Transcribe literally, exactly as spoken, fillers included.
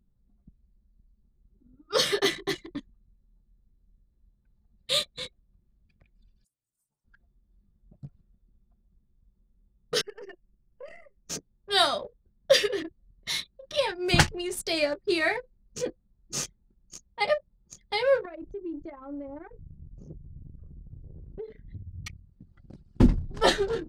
No. You can't make me stay up here. I have, I have a right to be down there.